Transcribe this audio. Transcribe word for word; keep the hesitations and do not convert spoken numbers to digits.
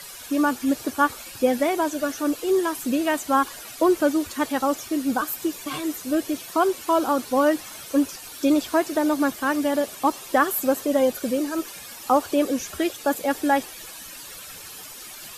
jemanden mitgebracht, der selber sogar schon in Las Vegas war und versucht hat herauszufinden, was die Fans wirklich von Fallout wollen und den ich heute dann nochmal fragen werde, ob das, was wir da jetzt gesehen haben, auch dem entspricht, was er vielleicht